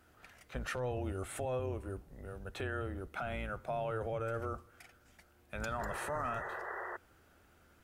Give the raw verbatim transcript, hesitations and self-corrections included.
control your flow of your, your material, your paint or poly or whatever. And then on the front,